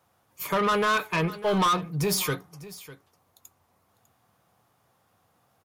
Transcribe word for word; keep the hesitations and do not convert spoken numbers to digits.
Fermanagh and Omagh District.